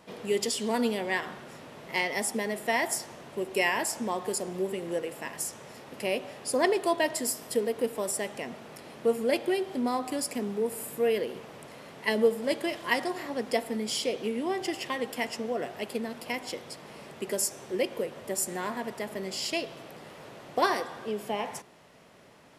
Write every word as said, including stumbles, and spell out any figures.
you're just running around. And as a matter of fact, with gas, molecules are moving really fast. Okay, so let me go back to, to liquid for a second. With liquid, the molecules can move freely. And with liquid, I don't have a definite shape. If you want to try to catch water, I cannot catch it because liquid does not have a definite shape. But in fact,